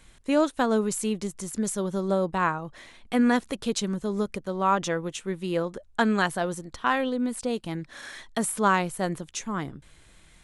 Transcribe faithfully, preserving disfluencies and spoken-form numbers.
The old fellow received his dismissal with a low bow, and left the kitchen with a look at the lodger which revealed, unless I was entirely mistaken, a sly sense of triumph.